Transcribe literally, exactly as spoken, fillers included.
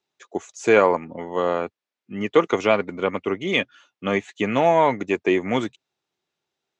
в целом, в не только в жанре драматургии, но и в кино, где-то и в музыке.